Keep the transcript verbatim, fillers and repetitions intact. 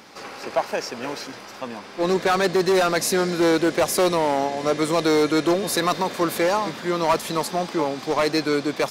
C'est parfait, c'est bien aussi, c'est très bien. Pour nous permettre d'aider un maximum de, de personnes, on, on a besoin de, de dons. C'est maintenant qu'il faut le faire. Plus on aura de financement, plus on pourra aider de, de personnes.